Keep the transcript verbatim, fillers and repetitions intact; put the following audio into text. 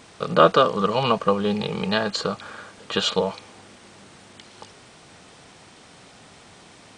дата, в другом направлении меняется число.